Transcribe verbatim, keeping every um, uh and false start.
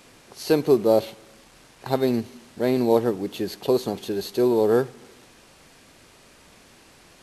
simple that having rainwater which is close enough to the still water